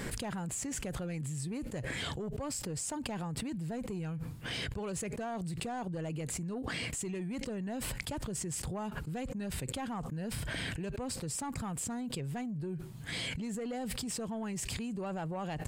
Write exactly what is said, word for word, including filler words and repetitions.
quarante-six quatre-vingt-dix-huit au poste cent quarante-huit vingt et un. Pour le secteur du cœur de la Gatineau, c'est le huit un neuf quatre six trois vingt-neuf quarante-neuf, le poste cent trente-cinq vingt-deux. Les élèves qui seront inscrits doivent avoir atteint